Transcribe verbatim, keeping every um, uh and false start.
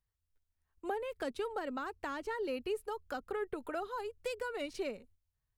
મને કચુંબરમાં તાજા લેટીસનો કકરો ટુકડો હોય તે ગમે છે.